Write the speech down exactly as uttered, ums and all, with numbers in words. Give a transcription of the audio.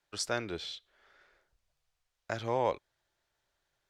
understand it at all.